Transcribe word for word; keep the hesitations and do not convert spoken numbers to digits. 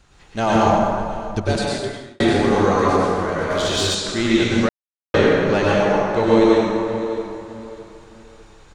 Now, the best way to order our is just creating a